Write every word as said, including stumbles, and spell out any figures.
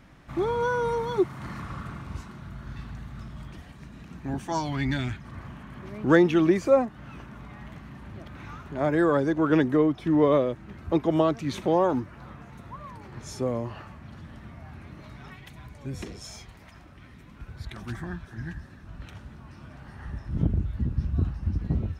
Woo! We're following uh, Ranger Lisa. Out here, I think we're gonna go to uh, Uncle Monty's farm. So this is Discovery Farm right here.